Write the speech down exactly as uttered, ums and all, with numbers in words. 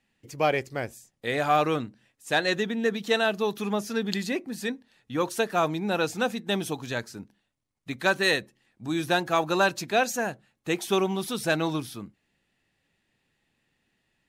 İtibar etmez. Ey Harun, sen edebinle bir kenarda oturmasını bilecek misin? Yoksa kavminin arasına fitne mi sokacaksın? Dikkat et, bu yüzden kavgalar çıkarsa tek sorumlusu sen olursun.